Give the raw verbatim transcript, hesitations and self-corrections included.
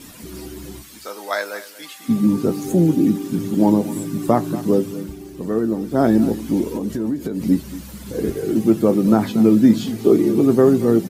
It's a wildlife species. Used as food. It is one of, in fact, it was for a very long time, up to until recently, uh, it was a national dish. So it was a very, very